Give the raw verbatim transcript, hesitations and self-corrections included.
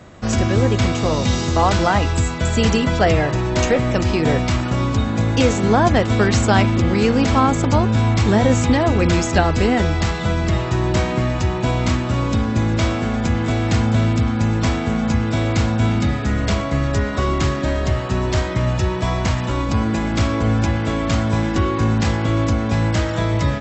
stability control, fog lights, C D player, trip computer. Is love at first sight really possible? Let us know when you stop in.